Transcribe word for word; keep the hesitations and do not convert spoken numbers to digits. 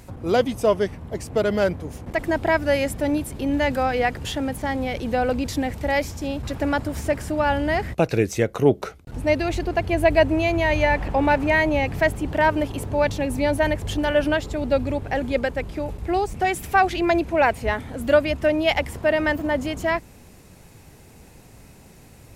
lewicowych eksperymentów. Tak naprawdę jest to nic innego jak przemycanie ideologicznych treści czy tematów seksualnych. Patrycja Kruk. Znajdują się tu takie zagadnienia jak omawianie kwestii prawnych i społecznych związanych z przynależnością do grup L G B T Q plus. To jest fałsz i manipulacja. Zdrowie to nie eksperyment na dzieciach.